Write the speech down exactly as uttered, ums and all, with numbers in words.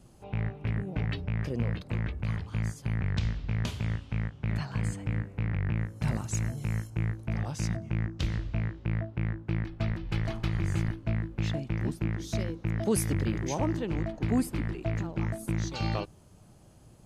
U trenutku talasanja. Talasanje. Talasanje. Talasanje. Šet. Pusti. Šet. Pusti priču. U ovom trenutku pusti priču. Talas. Šet.